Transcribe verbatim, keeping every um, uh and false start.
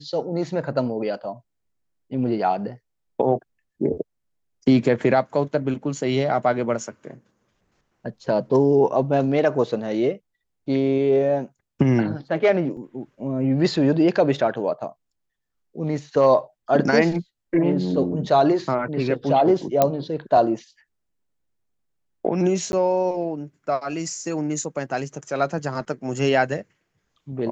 सौ उन्नीस में खत्म हो गया था, ये मुझे याद है। ओके ठीक है, फिर आपका उत्तर बिल्कुल सही है, आप आगे बढ़ सकते हैं। अच्छा, तो अब मैं मेरा क्वेश्चन है ये कि हम्म सेकेंड विश्व युद्ध ये कब स्टार्ट हुआ था? उन्नीस सौ अड़तीस, उन्नीस सौ उनचालीस, हाँ ठीक उन्नीस सौ है, पूछिए चालीस या पूछिए। उन्नीस सौ इकतालीस? उन्नीस सौ उनतालीस से उन्नीस सौ पैंतालीस तक चला था, जहां तक मुझे याद है।